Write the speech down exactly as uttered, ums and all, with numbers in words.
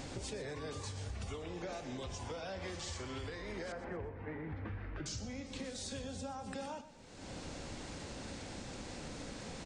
Tenant, don't got much baggage to lay at your feet. Sweet kisses I've got.